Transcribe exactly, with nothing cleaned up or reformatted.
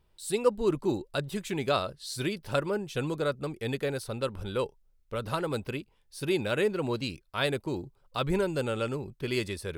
సింగపూర్కు అధ్యక్షునిగా శ్రీ థర్మన్ షణ్ముగరత్నం ఎన్నికైన సందర్భంలో ప్రధాన మంత్రి శ్రీ నరేంద్ర మోదీ ఆయనకు అభినందనలను తెలియజేశారు.